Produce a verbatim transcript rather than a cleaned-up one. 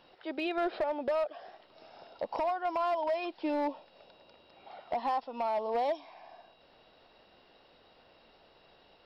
your beaver from about a quarter mile away to a half a mile away.